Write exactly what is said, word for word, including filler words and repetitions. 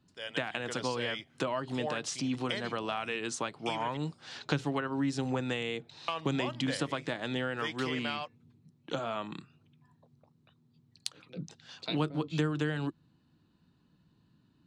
Then that, and it's like, oh yeah, the argument that Steve would have never allowed it is like wrong, because for whatever reason, when they when Monday, they do stuff like that, and they're in a really um, what, what they're they're in.